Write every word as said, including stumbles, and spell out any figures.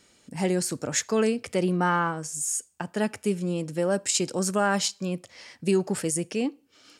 Heliosu pro školy, který má zatraktivnit, vylepšit, ozvláštnit výuku fyziky.